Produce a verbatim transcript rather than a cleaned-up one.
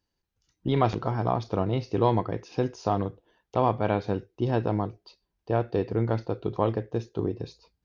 Viimasel kahel aastal on Eesti Loomakaitse Selts saanud tavapäraselt tihedamalt teateid rõngastatud valgetest tuvidest.